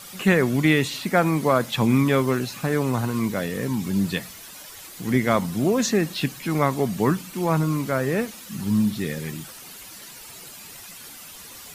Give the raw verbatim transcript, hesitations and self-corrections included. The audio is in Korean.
어떻게 우리의 시간과 정력을 사용하는가의 문제, 우리가 무엇에 집중하고 몰두하는가의 문제를